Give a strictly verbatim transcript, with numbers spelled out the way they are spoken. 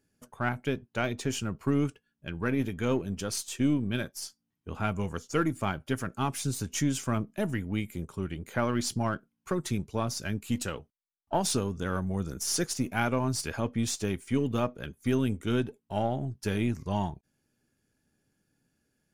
Crafted, dietitian approved, and ready to go in just two minutes. You'll have over thirty-five different options to choose from every week, including Calorie Smart, Protein Plus, and Keto. Also, there are more than sixty add-ons to help you stay fueled up and feeling good all day long.